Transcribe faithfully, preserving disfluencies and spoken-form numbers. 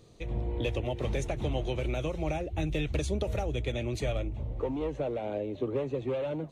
Le tomó protesta como gobernador moral ante el presunto fraude que denunciaban. Comienza la insurgencia ciudadana.